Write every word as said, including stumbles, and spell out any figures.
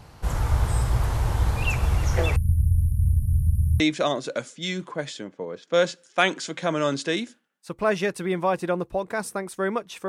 Steve to answer a few questions for us. First, thanks for coming on, Steve. It's a pleasure to be invited on the podcast. Thanks very much for